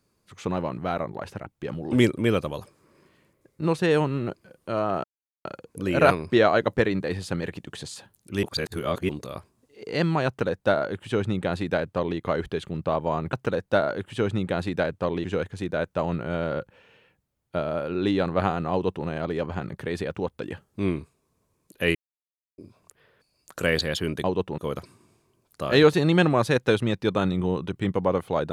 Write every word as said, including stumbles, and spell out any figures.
Se on aivan vääränlaista räppiä mulle. Mil, millä tavalla? No se on äh, räppiä aika perinteisessä merkityksessä. Liikaa se yhteiskuntaa? En mä ajattele, että kyse olisi niinkään siitä, että on liikaa yhteiskuntaa, vaan ajattele, että kyse olisi niinkään siitä, että on liikaa, ehkä siitä, että on ö, ö, liian vähän autotuneja ja liian vähän kreisejä tuottajia. Mm. Ei kreisejä syntikoita. Tai... Ei ole nimenomaan se, että jos miettii jotain niin kuin The Pimp a Butterflyta,